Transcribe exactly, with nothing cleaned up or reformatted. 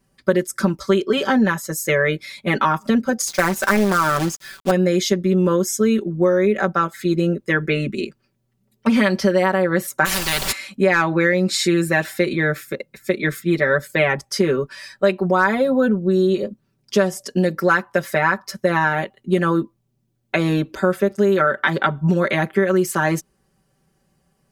but it's completely unnecessary and often puts stress on moms when they should be mostly worried about feeding their baby. And to that, I responded, yeah, wearing shoes that fit your fit your feet are a fad too. Like, why would we just neglect the fact that, you know, a perfectly or a more accurately sized